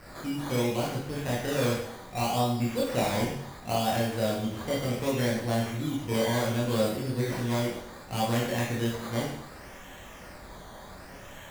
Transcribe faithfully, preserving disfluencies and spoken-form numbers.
So lots of pushback there. Uh, on the flip side, uh, as uh, we discussed on the program last week, there are a number of immigration rights, uh, rights activists, right?